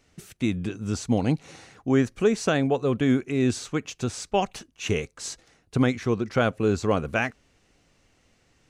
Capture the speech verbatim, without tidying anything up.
lifted this morning, with police saying what they'll do is switch to spot checks to make sure that travellers are either vaccinated